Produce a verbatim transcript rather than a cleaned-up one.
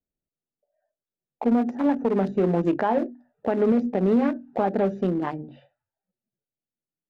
Començà la formació musical quan només tenia quatre o cinc anys.